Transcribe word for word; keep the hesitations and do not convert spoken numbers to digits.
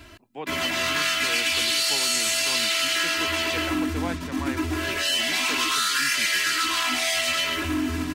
Вводимо кваліфіковані електронні підписи, яка мотивація має бути у місцеві, щоб здійснити.